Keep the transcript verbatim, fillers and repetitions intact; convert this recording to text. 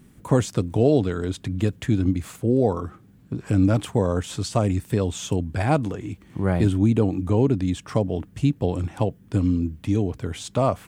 Of course, the goal there is to get to them before, and that's where our society fails so badly, right. is we don't go to these troubled people and help them deal with their stuff.